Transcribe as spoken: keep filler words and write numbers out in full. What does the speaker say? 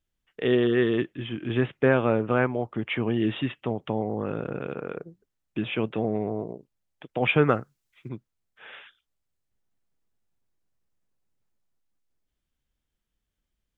Et j- j'espère euh, vraiment que tu réussisses dans ton, euh, bien sûr, dans, dans ton chemin.